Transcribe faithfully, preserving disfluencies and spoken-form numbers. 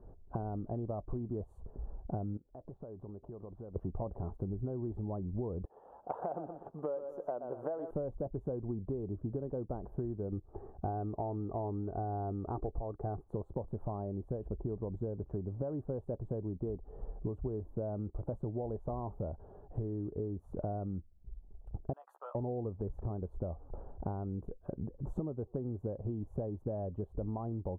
um, any of our previous um, episodes on the Kielder Observatory podcast, and there's no reason why you would. Um, but um, the very first episode we did, if you're going to go back through them um, on on um, Apple Podcasts or Spotify and you search for Kielder Observatory, the very first episode we did was with um, Professor Wallace Arthur, who is um, an expert on all of this kind of stuff. And some of the things that he says there just are mind-boggling.